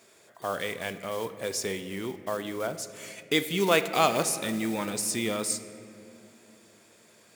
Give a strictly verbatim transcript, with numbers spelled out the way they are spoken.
R A N O S A U R U S. If you like us and you want to see us